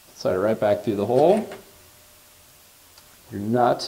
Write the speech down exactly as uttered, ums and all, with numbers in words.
Slide it right back through the hole. Your nut